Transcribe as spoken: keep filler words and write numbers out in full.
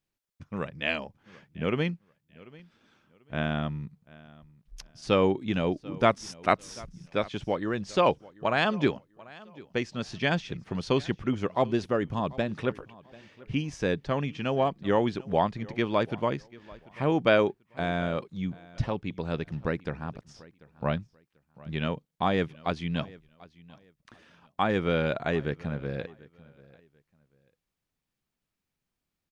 right now. You know what I mean? Um, so, you know, that's that's that's just what you're in. So, what I am doing, based on a suggestion from associate producer of this very pod, Ben Clifford, he said, Tony, do you know what? You're always wanting to give life advice. How about uh, you tell people how they can break their habits, right? You know, I have, as you know, I have a, I have a kind of a,